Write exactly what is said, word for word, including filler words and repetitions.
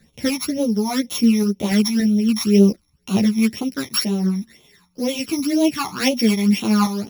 Pray to the Lord to guide you and lead you out of your comfort zone. Or you can do like how I did and how